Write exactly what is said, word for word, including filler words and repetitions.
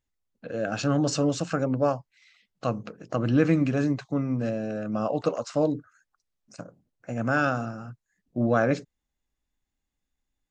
آه، عشان هم الصالون والسفرة جنب بعض. طب طب الليفنج لازم تكون آه، مع اوضه الاطفال. ف- يا جماعه، وعرفت